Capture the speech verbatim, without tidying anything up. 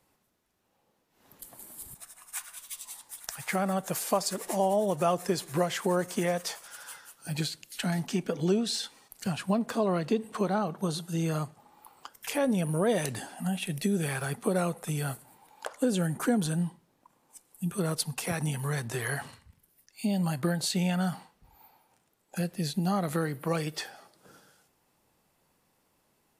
I try not to fuss at all about this brushwork yet. I just try and keep it loose. Gosh, one color I didn't put out was the uh, cadmium red, and I should do that. I put out the uh, alizarin crimson and put out some cadmium red there. And my burnt sienna. That is not a very bright